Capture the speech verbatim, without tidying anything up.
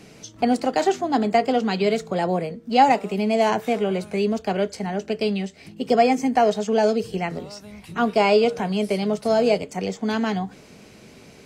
En nuestro caso es fundamental que los mayores colaboren y ahora que tienen edad de hacerlo les pedimos que abrochen a los pequeños y que vayan sentados a su lado vigilándoles, aunque a ellos también tenemos todavía que echarles una mano